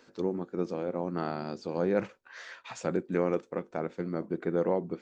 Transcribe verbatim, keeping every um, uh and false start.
تروما كده صغيرة وأنا صغير حصلت لي وأنا اتفرجت على فيلم قبل كده رعب